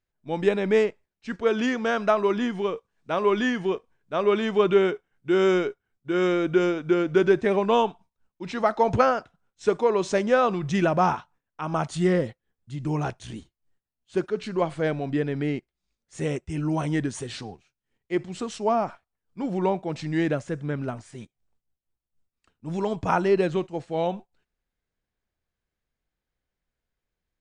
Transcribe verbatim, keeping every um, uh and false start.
Mon bien-aimé, tu peux lire même dans le livre, dans le livre, dans le livre de, de, de, de, de, de Deutéronome, où tu vas comprendre ce que le Seigneur nous dit là-bas en matière d'idolâtrie. Ce que tu dois faire, mon bien-aimé, c'est t'éloigner de ces choses. Et pour ce soir, nous voulons continuer dans cette même lancée. Nous voulons parler des autres formes